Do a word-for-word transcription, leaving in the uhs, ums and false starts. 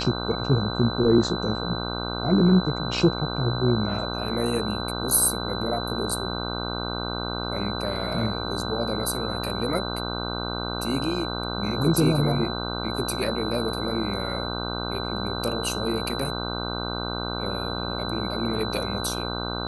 شوط فيها جون كويس وبتاع. علم انت الشوط حتى هجوم يعني. عينيا ليك. بص احنا بنلعب كل اسبوع، فانت مم. الاسبوع ده مثلا هكلمك تيجي، ممكن ننزل تيجي مع بعض. كمان، ممكن تيجي قبل اللعبة كمان، آه، نت- نتدرب شوية كده، آه، قبل قبل ما نبدأ الماتش يعني.